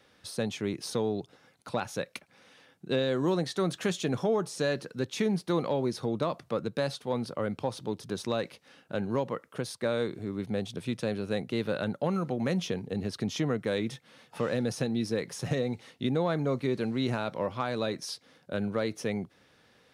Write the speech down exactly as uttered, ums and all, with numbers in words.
century soul classic. The Rolling Stones' Christian Horde said, the tunes don't always hold up, but the best ones are impossible to dislike. And Robert Christgau, who we've mentioned a few times, I think, gave it an honourable mention in his consumer guide for M S N Music, saying, you know I'm no good in rehab or highlights and writing